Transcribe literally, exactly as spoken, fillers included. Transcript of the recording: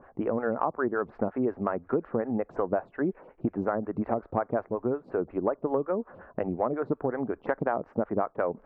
The owner and operator of Snuffy is my good friend, Nick Silvestri. He designed the Detox Podcast logos, so if you like the logo and you want to go support him, go check it out, snuffy dot co.